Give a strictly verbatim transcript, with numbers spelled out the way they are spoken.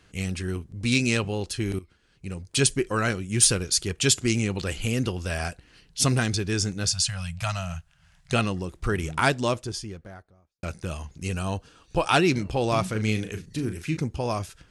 Andrew, being able to, you know, just be, or I, you said it, Skip, just being able to handle that. Sometimes it isn't necessarily gonna gonna look pretty. I'd love to see it back off that though, you know. I'd even pull off. I mean, if, dude, if you can pull off